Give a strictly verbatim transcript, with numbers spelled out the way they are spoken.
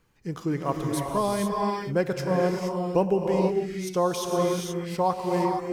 including Optimus Prime, Megatron, Bumblebee, Starscream, Shockwave,